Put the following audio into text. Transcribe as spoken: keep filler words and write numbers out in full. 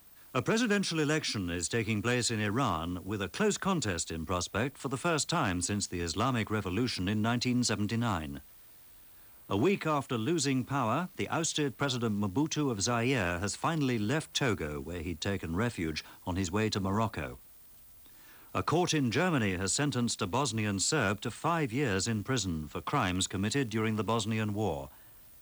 A presidential election is taking place in Iran with a close contest in prospect for the first time since the Islamic Revolution in nineteen seventy-nine. A week after losing power, the ousted President Mobutu of Zaire has finally left Togo, where he'd taken refuge, on his way to Morocco. A court in Germany has sentenced a Bosnian Serb to five years in prison for crimes committed during the Bosnian War.